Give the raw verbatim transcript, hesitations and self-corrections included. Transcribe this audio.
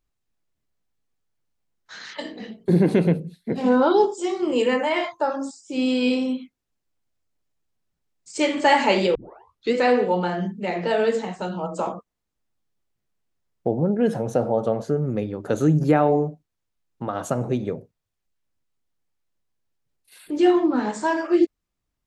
然后这样你的那样东西，现在还有，就在我们两个日常生活中。我们日常生活中是没有，可是要马上会有。要马上会